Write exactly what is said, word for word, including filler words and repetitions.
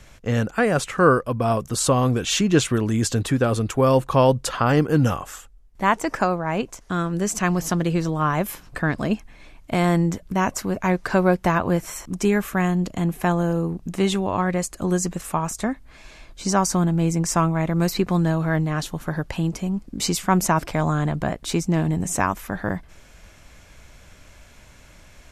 And I asked her about the song that she just released in two thousand twelve called Time Enough. That's a co-write, um, this time with somebody who's alive currently. And that's what I co-wrote that with dear friend and fellow visual artist Elizabeth Foster. She's also an amazing songwriter. Most people know her in Nashville for her painting. She's from South Carolina, but she's known in the South for her